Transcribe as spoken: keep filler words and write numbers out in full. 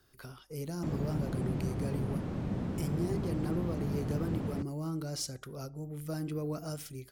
Era amawanga gano ge galiwa? Ennyanja Nnalubaale yeegabanibwa amawanga asatu ag'obuvanjuba bwa Africa.